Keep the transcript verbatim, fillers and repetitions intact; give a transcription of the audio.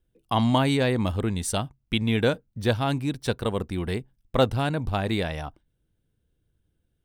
അമ്മായിയായ മെഹറുന്നിസ്സ പിന്നീട് ജഹാംഗീർ ചക്രവർത്തിയുടെ പ്രധാന ഭാര്യയായ